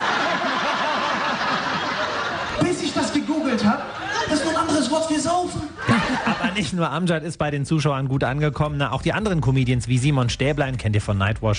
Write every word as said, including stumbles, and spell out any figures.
Bis ich das gegoogelt habe, das ist nur ein anderes Wort für saufen. Aber nicht nur Amjad ist bei den Zuschauern gut angekommen, na, auch die anderen Comedians wie Simon Stäblein, kennt ihr von Nightwash,